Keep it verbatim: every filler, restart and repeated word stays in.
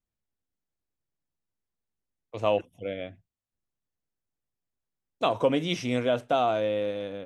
Cosa offre? No, come dici, in realtà è